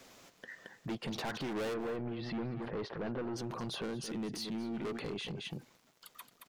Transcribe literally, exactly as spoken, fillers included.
The Kentucky Railway Museum faced vandalism concerns in its new location.